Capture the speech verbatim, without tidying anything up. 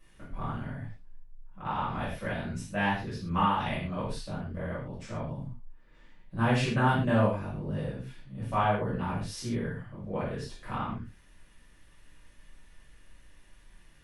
upon earth. Ah, my friends, that is my most unbearable trouble, and I should not know how to live if I were not a seer of what is to come.